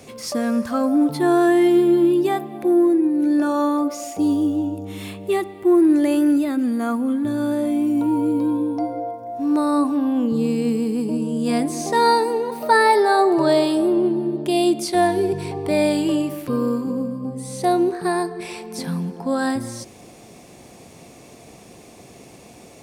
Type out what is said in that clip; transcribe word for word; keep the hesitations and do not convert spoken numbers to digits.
常陶醉一般樂事，一般令人流淚。望如人生快樂永記取，悲苦深刻藏骨。